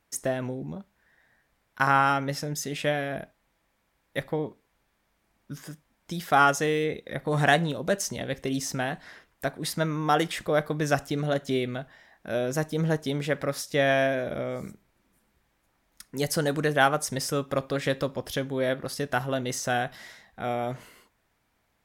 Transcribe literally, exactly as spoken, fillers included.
systémům a myslím si, že jako v té fázi jako hraní obecně, ve které jsme, tak už jsme maličko jakoby za tímhletím, za tímhletím, že prostě něco nebude dávat smysl, protože to potřebuje prostě tahle mise.